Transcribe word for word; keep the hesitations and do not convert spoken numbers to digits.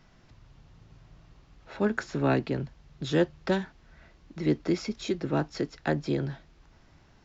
фольксваген джетта две тысячи двадцать один